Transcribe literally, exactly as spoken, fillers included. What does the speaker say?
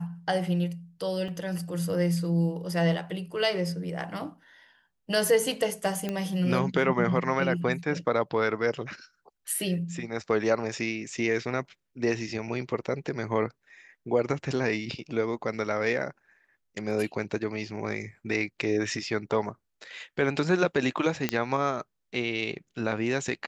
a definir todo el transcurso de su, o sea, de la película y de su vida, ¿no? No sé si te estás imaginando No, más o pero menos mejor no me qué la cuentes dijiste. para poder verla Sí, sin spoilearme. Si, si es una decisión muy importante, mejor guárdatela y luego cuando la vea eh, me doy cuenta yo mismo de, de qué decisión toma. Pero entonces la película se llama eh, La vida se